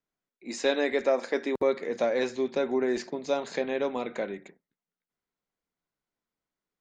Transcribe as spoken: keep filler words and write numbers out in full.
Izenek eta adjektiboek eta ez dute gure hizkuntzan genero markarik.